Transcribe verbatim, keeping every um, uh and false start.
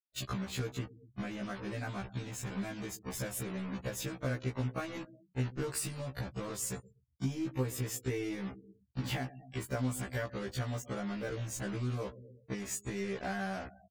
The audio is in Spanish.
Chicomechoye, María Magdalena Martínez Hernández pues hace la invitación para que acompañen el próximo catorce. Y pues este, ya que estamos acá, aprovechamos para mandar un saludo este a